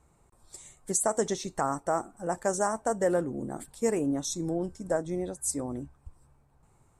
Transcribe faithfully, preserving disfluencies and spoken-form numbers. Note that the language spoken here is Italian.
È stata già citata la casata della luna, che regna sui monti da generazioni.